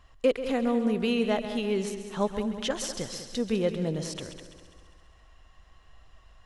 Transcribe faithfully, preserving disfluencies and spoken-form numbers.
It can only be that he is helping justice to be administered.